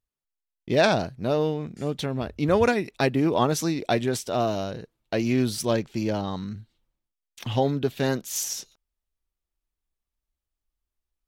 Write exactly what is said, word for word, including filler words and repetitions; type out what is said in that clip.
Yeah, no, no termite. You know what I, I do? Honestly, I just, uh, I use like the, um, home defense